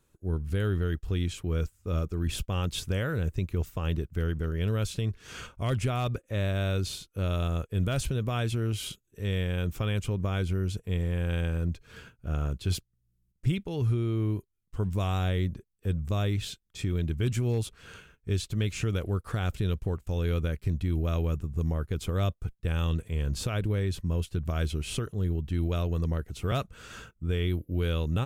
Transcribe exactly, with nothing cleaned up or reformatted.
we're very, very pleased with uh, the response there, and I think you'll find it very, very interesting. Our job as uh, investment advisors and financial advisors and uh, just people who provide advice to individuals is to make sure that we're crafting a portfolio that can do well whether the markets are up, down, and sideways. Most advisors certainly will do well when the markets are up. They will not